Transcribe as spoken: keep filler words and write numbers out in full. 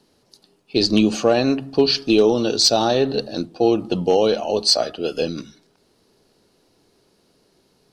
His new friend pushed the owner aside and pulled the boy outside with him.